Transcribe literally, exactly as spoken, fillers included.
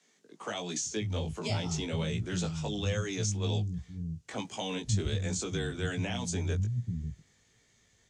Crowley Signal from yeah. nineteen oh eight. There's a hilarious little component to it, and so they're they're announcing that